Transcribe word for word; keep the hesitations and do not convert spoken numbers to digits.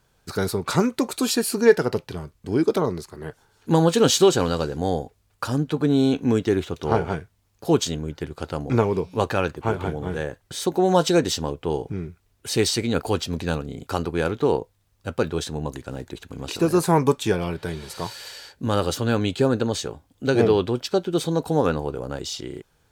ですから、ね、その監督として優れた方ってのはどういう方なんですかね。まあ、もちろん指導者の中でも監督に向いてる人と、はいはい、コーチに向いてる方も分かれてくると思うので、はいはいはい、そこも間違えてしまうと、うん、性質的にはコーチ向きなのに監督やるとやっぱりどうしてもうまくいかないという人もいますよね。北澤さんはどっちやられたいんですか。まあだからその辺を見極めてますよ。だけどどっちかというとそんなこまめの方ではないし、